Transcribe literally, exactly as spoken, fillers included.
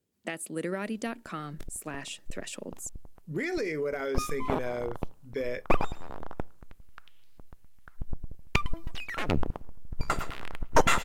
That's literati.com slash thresholds. Really what I was thinking of that...